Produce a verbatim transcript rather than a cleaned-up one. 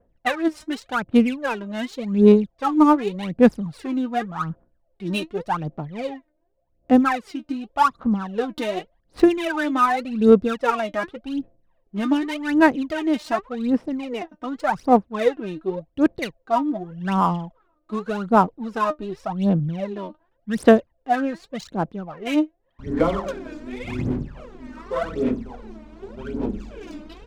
Aerosmith ကပြည်တွင်းကလုပ်ငန်းရှင်တွေကျောင်းသားတွေနဲ့တွေ့ဆုံဆွေးနွေးပွဲမှာဒီနေ့ပြောကြားလိုက်ပါတယ် M I C T Park မှာလုပ်တဲ့ဆွေးနွေးပွဲမှာဒီလိုပြောကြားလိုက်တာဖြစ်ပြီးမြန်မာနိုင်ငံကအင်တာနက်ရှာဖွေရေးစနစ်နဲ့အသုံးချ software တွေကိုတိုးတက်ကောင်းမွန်လာအောင် Google ကဦးစားပေးဆောင်ရွက်မယ်လို့ Mister Aerosmith ကပြောပါတယ်